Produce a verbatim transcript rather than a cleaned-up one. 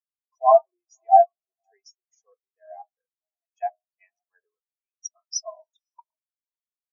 Claude leaves the island with Tracy shortly thereafter, and Jack McCann's murder remains unsolved.